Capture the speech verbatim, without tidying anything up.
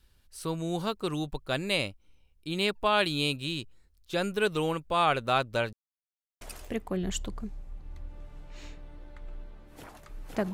समूहक रूप कन्नै, इ'नें प्हाड़ियें गी चंद्रद्रोण प्हाड़ दा दर्जा